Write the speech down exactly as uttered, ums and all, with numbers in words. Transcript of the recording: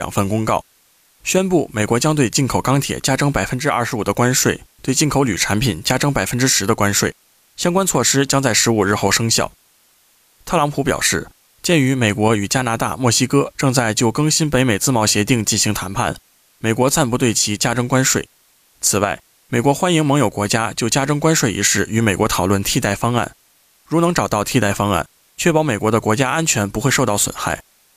两份公告，宣布美国将对进口钢铁加征 百分之二十五 的关税，对进口铝产品加征 百分之十 的关税，相关措施将在十五日后生效。特朗普表示，鉴于美国与加拿大、墨西哥正在就更新北美自贸协定进行谈判，美国暂不对其加征关税。此外，美国欢迎盟友国家就加征关税一事与美国讨论替代方案，如能找到替代方案，确保美国的国家安全不会受到损害，